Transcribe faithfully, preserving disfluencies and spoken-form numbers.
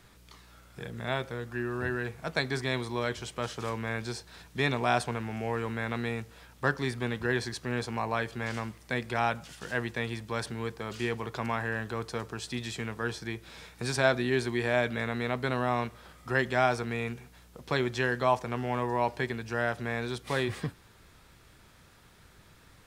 Yeah, man, I have to agree with Ray Ray. I think this game was a little extra special, though, man. Just being the last one at Memorial, man. I mean, Berkeley's been the greatest experience of my life, man. Um, thank God for everything he's blessed me with, to be able to come out here and go to a prestigious university and just have the years that we had, man. I mean, I've been around great guys. I mean, I played with Jared Goff, the number one overall pick in the draft, man. I just played